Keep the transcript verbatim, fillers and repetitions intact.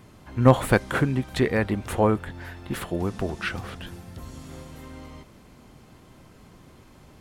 noch verkündigte er dem Volk die frohe Botschaft.